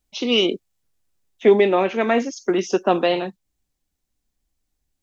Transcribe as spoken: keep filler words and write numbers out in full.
Filme nórdico é mais explícito também, né?